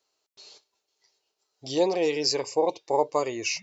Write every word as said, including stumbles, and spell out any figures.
генри резерфорд про париж